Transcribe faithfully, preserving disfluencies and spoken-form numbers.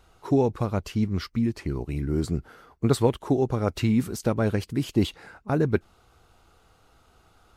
kooperativen Spieltheorie lösen. Und das Wort kooperativ ist dabei recht wichtig. Alle